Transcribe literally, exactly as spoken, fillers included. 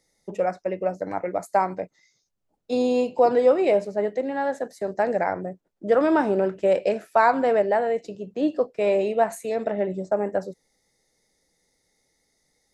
mucho las películas de Marvel, bastante. Y cuando yo vi eso, o sea, yo tenía una decepción tan grande. Yo no me imagino el que es fan de verdad desde chiquitico, que iba siempre religiosamente a sus